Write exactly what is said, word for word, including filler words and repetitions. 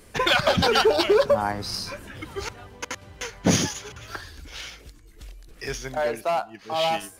Nice. Isn't right, going to be the sheep.